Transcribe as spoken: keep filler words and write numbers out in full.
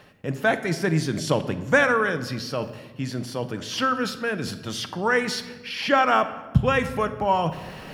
In fact, they said he's insulting veterans, he's, insult, he's insulting servicemen, it's a disgrace, shut up, play football.